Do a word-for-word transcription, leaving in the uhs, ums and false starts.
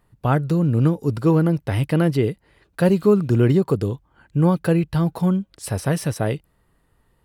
ᱯᱟᱴᱷ ᱫᱚ ᱱᱩᱱᱟᱹᱜ ᱩᱫᱽᱜᱟᱹᱣ ᱟᱱᱟᱜ ᱛᱟᱦᱮᱸ ᱠᱟᱱᱟ ᱡᱮ ᱠᱟᱹᱨᱤᱜᱚᱞ ᱫᱩᱞᱟᱹᱲᱤᱭᱟᱹ ᱠᱚᱫᱚ ᱱᱚᱣᱟ ᱠᱟᱹᱨᱤ ᱴᱷᱟᱣ ᱠᱷᱚᱱ ᱥᱟᱥᱟᱭ ᱥᱟᱥᱟᱭ